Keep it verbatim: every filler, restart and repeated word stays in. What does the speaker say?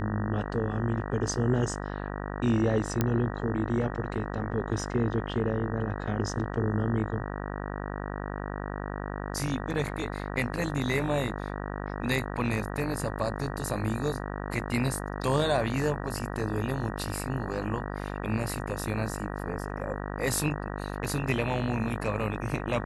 mató a mil personas y ahí sí no lo encubriría porque tampoco es que yo quiera ir a la cárcel por un amigo. Sí, pero es que entra el dilema de, de ponerte en el zapato de tus amigos que tienes toda la vida, pues si te duele muchísimo verlo en una situación así, pues es un, es un dilema muy, muy cabrón. La